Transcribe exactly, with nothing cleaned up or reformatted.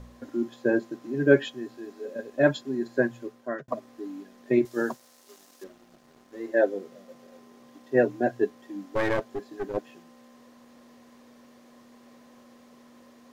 group says that the introduction is, is an absolutely essential part of the uh, paper. And, uh, they have a, a detailed method to write up this introduction.